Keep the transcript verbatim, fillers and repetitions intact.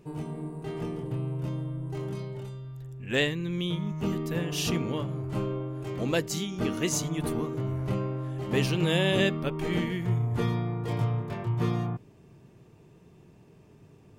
L'ennemi était chez moi, on m'a dit résigne-toi, mais je n'ai pas pu.